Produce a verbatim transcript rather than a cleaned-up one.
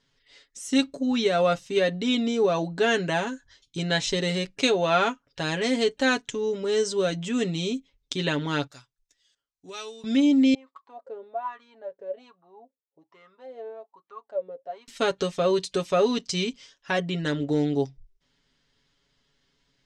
Siku ya wafiadini wa Uganda inasherehekewa tarehe tatu mwezi wa Juni kila mwaka. Waumini kutoka mbali na karibu hutembea kutoka mataifa tofauti tofauti hadi Namgongo.